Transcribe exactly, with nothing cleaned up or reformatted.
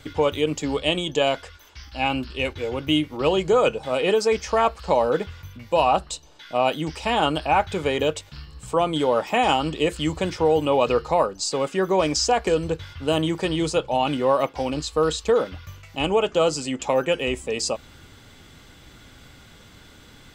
put into any deck, and it, it would be really good. Uh, it is a trap card, but uh, you can activate it from your hand if you control no other cards. So if you're going second, then you can use it on your opponent's first turn. And what it does is you target a face-up